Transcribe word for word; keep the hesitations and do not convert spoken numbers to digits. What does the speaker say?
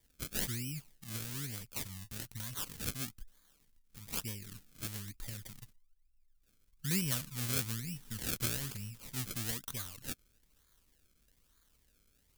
She really likes him break monster asleep, and slowly, very panting. Moonlight was over me, and surrounding fleecy white clouds.